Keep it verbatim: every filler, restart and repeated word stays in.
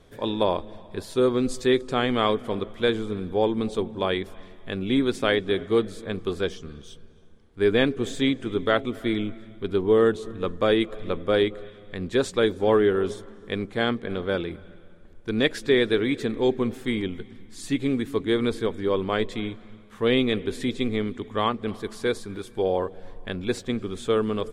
Allah, His servants take time out from the pleasures and involvements of life and leave aside their goods and possessions. They then proceed to the battlefield with the words Labbaik, Labbaik, and just like warriors, encamp in a valley. The next day they reach an open field, seeking the forgiveness of the Almighty, praying and beseeching Him to grant them success in this war, and listening to the sermon of